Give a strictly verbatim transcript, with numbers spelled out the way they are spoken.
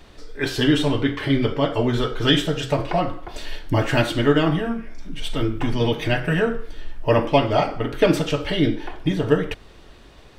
Save yourself a big pain in the butt. Always, because I used to just unplug my transmitter down here, just undo the little connector here. I would unplug that, but it becomes such a pain. These are very